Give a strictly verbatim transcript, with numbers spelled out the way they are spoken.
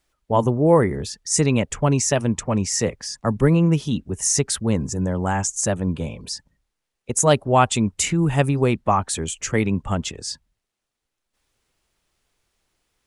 while the Warriors, sitting at twenty-seven twenty-six, are bringing the heat with six wins in their last seven games. It's like watching two heavyweight boxers trading punches.